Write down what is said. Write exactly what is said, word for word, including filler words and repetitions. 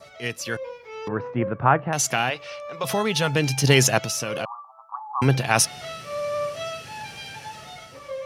It's your we're Steve the podcast guy. And before we jump into today's episode, I want to ask